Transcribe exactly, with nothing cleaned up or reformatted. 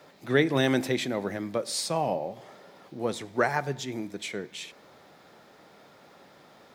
great lamentation over him, but Saul was ravaging the church.